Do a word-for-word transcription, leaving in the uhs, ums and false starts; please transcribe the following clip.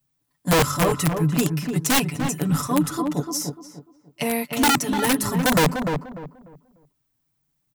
Een groter publiek betekent een groot gebod. Er klinkt een luid gebonk.